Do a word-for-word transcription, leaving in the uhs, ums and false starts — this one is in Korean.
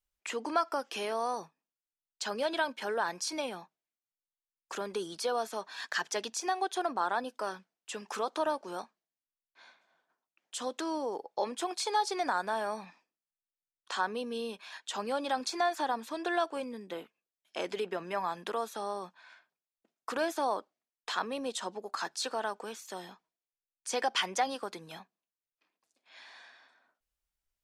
조그맣가 걔요. 정연이랑 별로 안 친해요. 그런데 이제 와서 갑자기 친한 것처럼 말하니까 좀 그렇더라고요. 저도 엄청 친하지는 않아요. 담임이 정연이랑 친한 사람 손들라고 했는데 애들이 몇 명 안 들어서 그래서 담임이 저보고 같이 가라고 했어요. 제가 반장이거든요.